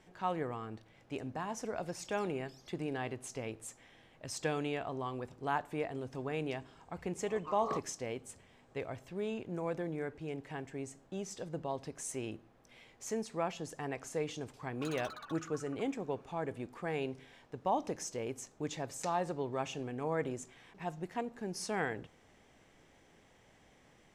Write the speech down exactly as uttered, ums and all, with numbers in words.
Kaljurand, the ambassador of Estonia to the United States. Estonia, along with Latvia and Lithuania, are considered Baltic states. They are three northern European countries east of the Baltic Sea. Since Russia's annexation of Crimea, which was an integral part of Ukraine, the Baltic states, which have sizable Russian minorities, have become concerned.